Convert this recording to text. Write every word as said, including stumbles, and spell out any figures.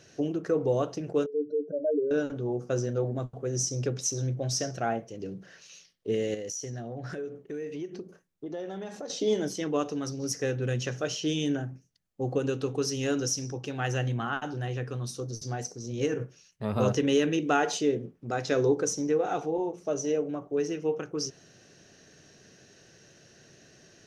fundo que eu boto enquanto eu estou trabalhando ou fazendo alguma coisa assim que eu preciso me concentrar, entendeu? É, senão eu, eu evito. E daí na minha faxina, assim, eu boto umas músicas durante a faxina, ou quando eu tô cozinhando, assim, um pouquinho mais animado, né? Já que eu não sou dos mais cozinheiros, Aham. volta e meia me bate, bate a louca, assim, deu, ah, vou fazer alguma coisa e vou pra cozinha.